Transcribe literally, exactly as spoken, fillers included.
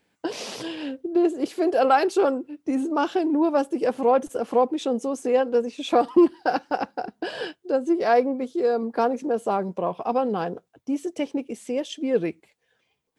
Das ich finde allein schon dieses Mache nur, was dich erfreut, das erfreut mich schon so sehr, dass ich schon dass ich eigentlich, ähm, gar nichts mehr sagen brauche. Aber nein, diese Technik ist sehr schwierig.